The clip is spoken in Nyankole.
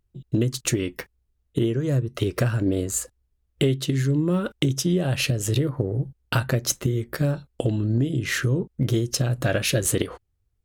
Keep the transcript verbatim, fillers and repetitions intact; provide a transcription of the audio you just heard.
n'ekicweka rero yabiteeka aha meeza. Ekijuma eki yashazireho akakiteeka omu maisho g'eki atarashazireho.